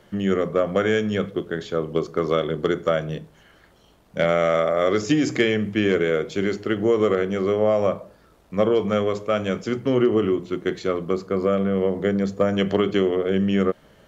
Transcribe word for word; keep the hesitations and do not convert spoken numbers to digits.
мира, да, марионетку, как сейчас бы сказали, Британии. Российская империя через три года организовала народное восстание, цветную революцию, как сейчас бы сказали, в Афганистане против эмира.